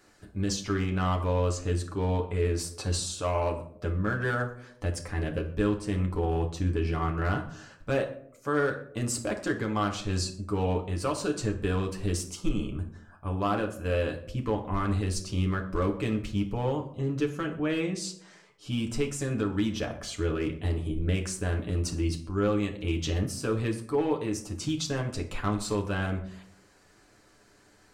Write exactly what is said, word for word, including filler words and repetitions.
mystery novels, his goal is to solve the murder. That's kind of a built-in goal to the genre. But for Inspector Gamache, his goal is also to build his team. A lot of the people on his team are broken people in different ways. He takes in the rejects, really, and he makes them into these brilliant agents. So his goal is to teach them, to counsel them,